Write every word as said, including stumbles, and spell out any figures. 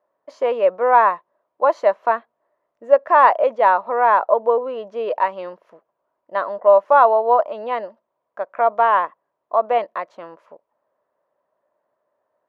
hye yɛ bere a wɔhyɛ fa dze kaa egya ahoro a ɔbɔwui gyee ahemfo na nkurɔfo a wɔwɔ enyan kakraba a ɔbɛn akyemfo.